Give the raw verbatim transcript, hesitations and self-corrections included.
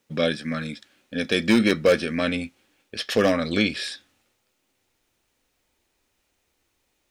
budget money. And if they do get budget money, it's put on a lease.